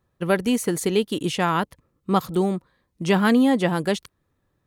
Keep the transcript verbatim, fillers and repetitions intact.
وردی سلسلے کی اشاعت مخدوم جہانیاں جہاں گشت